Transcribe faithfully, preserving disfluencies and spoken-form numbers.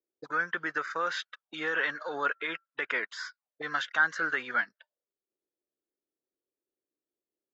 It's going to be the first year in over eight decades. We must cancel the event.